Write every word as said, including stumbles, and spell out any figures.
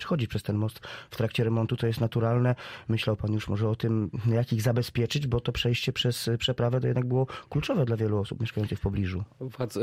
przechodzić przez ten most w trakcie remontu, to jest naturalne. Myślał pan już może o tym, jak ich zabezpieczyć, bo to przejście przez przeprawę to jednak było kluczowe dla wielu osób mieszkających w pobliżu.